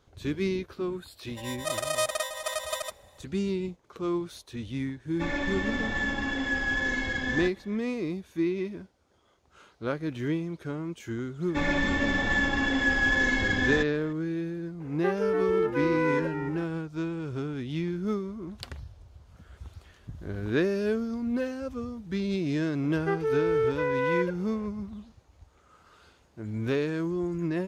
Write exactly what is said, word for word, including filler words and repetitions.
To be close to you, to be close to you, makes me feel like a dream come true. There will never be another you. There will never be another you. And there will never